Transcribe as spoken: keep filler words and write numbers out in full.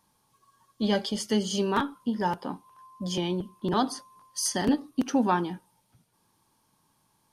Jak jesteś zima i lato, dzień i noc, sen i czuwanie.